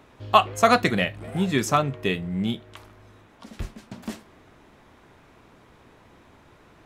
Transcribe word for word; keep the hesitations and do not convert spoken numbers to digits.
あ、下がっていくね。にじゅうさんてんに。